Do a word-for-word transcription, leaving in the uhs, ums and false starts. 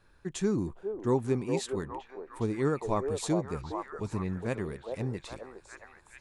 too drove them eastward, for the Iroquois pursued them with an inveterate enmity.